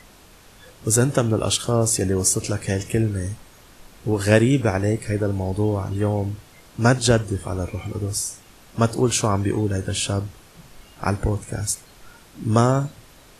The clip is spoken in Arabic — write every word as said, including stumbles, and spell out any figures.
وإذا أنت من الأشخاص يلي وصلت لك هاي الكلمة وغريب عليك هيدا الموضوع اليوم، ما تجدف على الروح القدس، ما تقول شو عم بيقول هيدا الشاب على البودكاست، ما